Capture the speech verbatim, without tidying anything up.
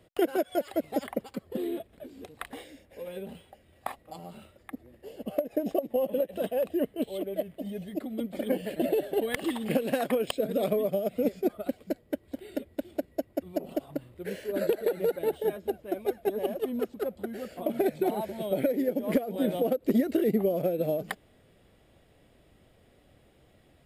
Det som har det här ju. Och det är tid vi kommer inte på en tid. Jag lär oss köra av. Det blir så en det bästa så säger man det. Vi måste suka prøve fram. Jag kan inte få att det driver här då.